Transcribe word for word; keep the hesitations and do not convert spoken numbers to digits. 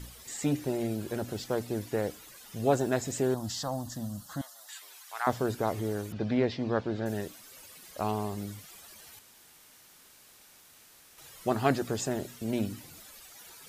see things in a perspective that wasn't necessarily shown to me previously. When I first got here, the B S U represented um, one hundred percent me.